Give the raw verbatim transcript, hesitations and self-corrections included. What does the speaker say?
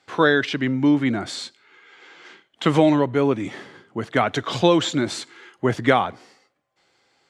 Prayer should be moving us to vulnerability with God, to closeness with God.